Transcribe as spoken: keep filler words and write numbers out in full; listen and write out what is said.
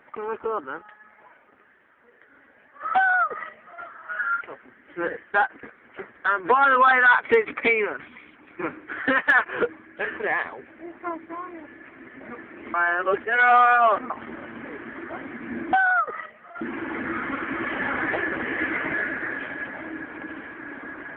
It's gonna record then. That, and by the way, that's his penis. Don't put it out. Man, look at it.